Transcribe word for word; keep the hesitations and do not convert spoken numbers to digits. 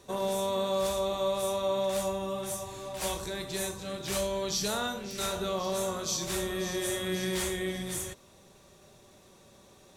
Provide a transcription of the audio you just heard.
آخه که تو جوشن نداشتی